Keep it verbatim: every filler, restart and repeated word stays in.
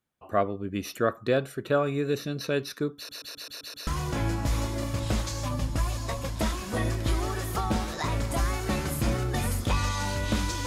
I'll probably be struck dead for telling you this inside scoop.